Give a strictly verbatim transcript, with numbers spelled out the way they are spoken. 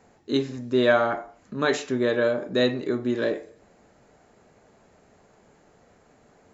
if they are merged together then it'll be like